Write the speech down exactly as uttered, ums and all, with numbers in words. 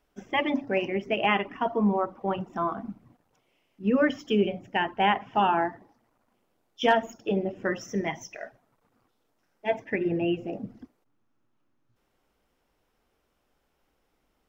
seventh graders, they add a couple more points on. Your students got that far just in the first semester. That's pretty amazing.